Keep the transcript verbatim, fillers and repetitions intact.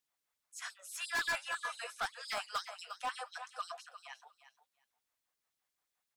陳師奶要我去粉嶺樂園街揾嗰條人。